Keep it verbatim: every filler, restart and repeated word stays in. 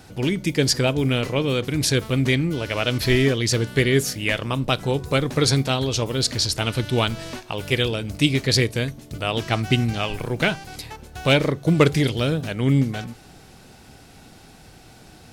Polític, ens quedava una roda de premsa pendent, la que varen fer Elisabet Pérez i Armand Paco per presentar les obres que s'estan efectuant al que era l'antiga caseta del càmping El Rocà, per convertir-la en un